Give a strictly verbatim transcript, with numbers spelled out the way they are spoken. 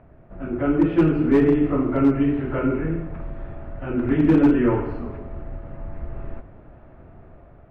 And conditions vary from country to country and regionally also.